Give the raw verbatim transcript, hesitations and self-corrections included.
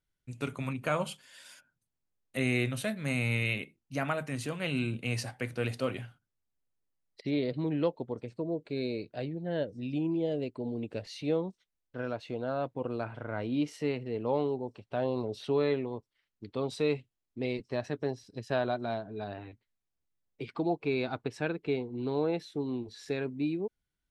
intercomunicados, eh, no sé, me llama la atención el, ese aspecto de la historia. Sí, es muy loco porque es como que hay una línea de comunicación relacionada por las raíces del hongo que están en el suelo. Entonces, me te hace pensar, o sea, la, la, la- es como que a pesar de que no es un ser vivo,